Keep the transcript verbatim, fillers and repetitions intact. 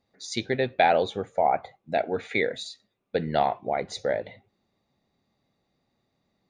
Secretive battles were fought that were fierce, but not widespread.